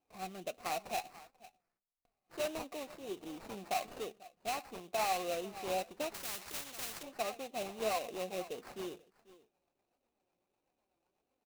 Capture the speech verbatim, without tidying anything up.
他们的 podcast。生命故事与性少数，邀请到了一些比较少见的性少数朋友，又或者是